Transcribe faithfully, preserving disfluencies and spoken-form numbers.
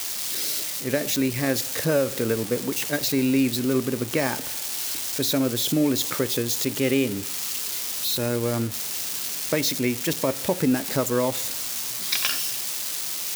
it actually has curved a little bit, which actually leaves a little bit of a gap for some of the smallest critters to get in. So um, basically, just by popping that cover off,